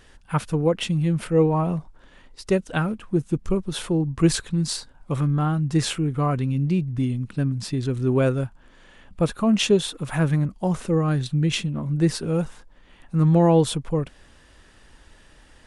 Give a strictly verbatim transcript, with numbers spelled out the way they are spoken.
after watching him for a while, stepped out with the purposeful briskness of a man disregarding indeed the inclemencies of the weather, but conscious of having an authorized mission on this earth and the moral support